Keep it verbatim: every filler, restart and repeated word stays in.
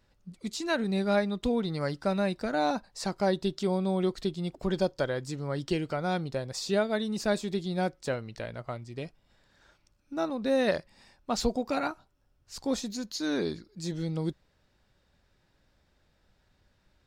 内なる願いの通りにはいかないから、社会適応能力的にこれだったら自分はいけるかな、みたいな仕上がりに最終的になっちゃうみたいな感じで。なので、まあそこから少しずつ自分の